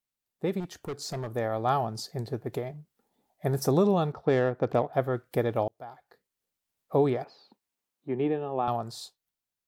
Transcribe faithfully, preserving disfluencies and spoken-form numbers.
They've each put some of their allowance into the game, and it's a little unclear that they'll ever get it all back. Oh yes, you need an allowance